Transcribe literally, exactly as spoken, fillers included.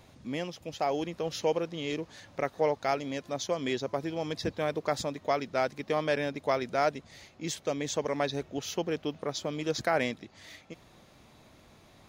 menos com saúde, então sobra dinheiro para colocar alimento na sua mesa. A partir do momento que você tem uma educação de qualidade, que tem uma merenda de qualidade, isso também sobra mais recursos, sobretudo para as famílias carentes.